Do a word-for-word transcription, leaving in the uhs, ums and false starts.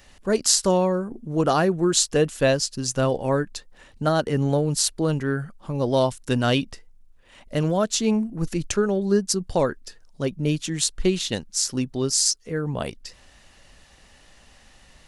Bright star, would I were steadfast as thou art, not in lone splendor hung aloft the night, and watching with eternal lids apart, like nature's patient sleepless eremite.